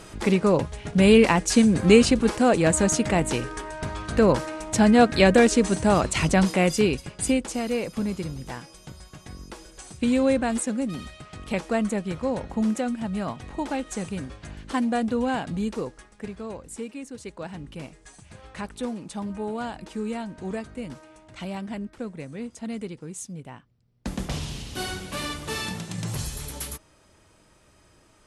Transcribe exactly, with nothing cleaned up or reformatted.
그리고 매일 아침 네 시부터 여섯 시까지, 또 저녁 여덟 시부터 자정까지 세 차례 보내드립니다. 비오에이 방송은 객관적이고 공정하며 포괄적인 한반도와 미국 그리고 세계 소식과 함께 각종 정보와 교양, 오락 등 다양한 프로그램을 전해드리고 있습니다.